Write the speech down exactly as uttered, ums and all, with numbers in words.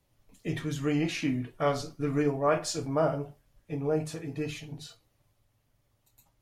It was reissued as "The Real Rights of Man" in later editions.